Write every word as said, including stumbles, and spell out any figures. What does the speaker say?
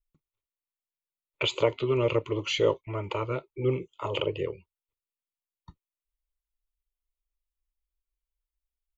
Es tracta d'una reproducció augmentada d'un alt relleu.